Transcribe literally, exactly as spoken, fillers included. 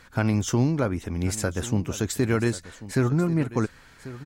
Han In-sung, la viceministra de Asuntos Exteriores, se reunió el miércoles